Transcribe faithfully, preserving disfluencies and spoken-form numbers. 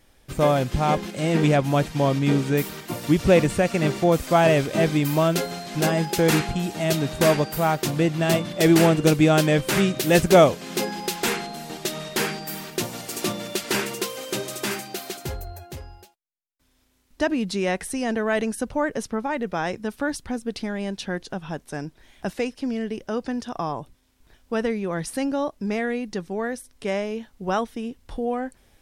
and pop, and we have much more music. We play the second and fourth Friday of every month, nine thirty p.m. to twelve o'clock midnight. Everyone's going to be on their feet. Let's go. W G X C underwriting support is provided by the First Presbyterian Church of Hudson, a faith community open to all. Whether you are single, married, divorced, gay, wealthy, poor,